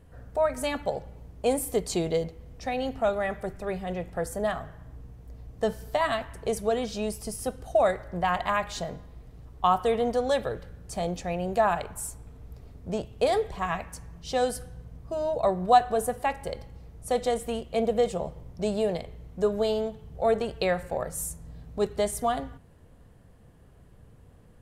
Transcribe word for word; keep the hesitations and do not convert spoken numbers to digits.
For example, instituted training program for three hundred personnel. The fact is what is used to support that action. Authored and delivered ten training guides. The impact shows who or what was affected, such as the individual, the unit, the wing, or the Air Force. With this one,